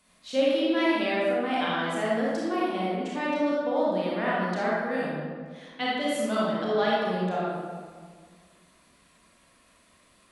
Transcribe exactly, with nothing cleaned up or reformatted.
Shaking my hair from my eyes, I lifted my head and tried to look boldly around the dark room. At this moment, a light gleamed on